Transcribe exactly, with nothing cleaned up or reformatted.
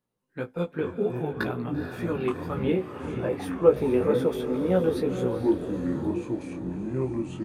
Le peuple Hohokam furent les premiers à exploiter les ressources minières de cette zone.